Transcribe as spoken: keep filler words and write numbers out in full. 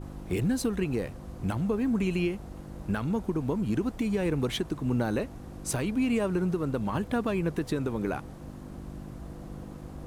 என்ன சொல்றீங்க? நம்பவே முடியலையே. நம்ம குடும்பம் இருபத்தி ஐயாயிரம் வருஷத்துக்கு முன்னால சைபீரியாவிலிருந்து வந்த மால்டா பாய் இனத்தை சேர்ந்தவங்களா?